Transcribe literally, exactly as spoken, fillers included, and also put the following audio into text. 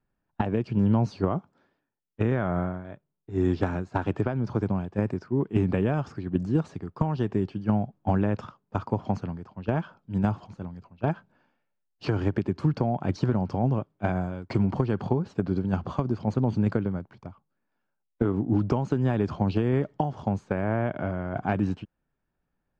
avec une immense joie. Et, euh, et ça n'arrêtait pas de me trotter dans la tête et tout. Et d'ailleurs, ce que j'ai oublié de dire, c'est que quand j'étais étudiant en lettres, parcours français langue étrangère, mineur français langue étrangère, je répétais tout le temps, à qui veut l'entendre, euh, que mon projet pro, c'était de devenir prof de français dans une école de mode plus tard. Euh, ou d'enseigner à l'étranger, en français, euh, à des étudiants.